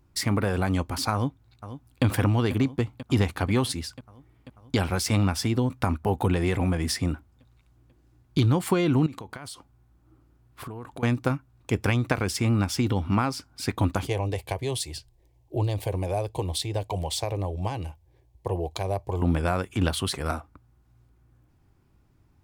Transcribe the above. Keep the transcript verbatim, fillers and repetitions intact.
diciembre del año pasado, enfermó de gripe y de escabiosis, y al recién nacido tampoco le dieron medicina. Y no fue el único caso. Flor cuenta que treinta recién nacidos más se contagiaron de escabiosis, una enfermedad conocida como sarna humana, provocada por la humedad y la suciedad.